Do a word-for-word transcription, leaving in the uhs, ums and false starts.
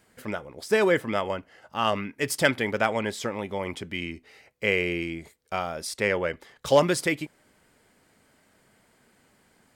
from that one. We'll stay away from that one. Um, it's tempting, but that one is certainly going to be a uh, stay away. Columbus taking